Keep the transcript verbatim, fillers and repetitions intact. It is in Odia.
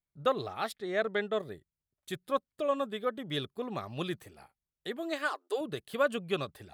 "ଦ ଲାଷ୍ଟ ଏୟାରବେଣ୍ଡର"ରେ ଚିତ୍ରୋତ୍ତୋଳନ ଦିଗଟି ବିଲ୍‌କୁଲ୍ ମାମୁଲି ଥିଲା ଏବଂ ଏହା ଆଦୌ ଦେଖିବା ଯୋଗ୍ୟ ନଥିଲା।